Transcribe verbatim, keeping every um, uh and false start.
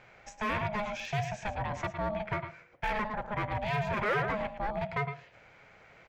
Ministério da Justiça e Segurança Pública, pela Procuradoria-Geral da República